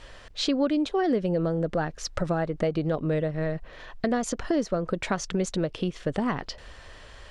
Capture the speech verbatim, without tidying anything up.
She would enjoy living among the blacks, provided they did not murder her, and I suppose one could trust Mister Macheath for that.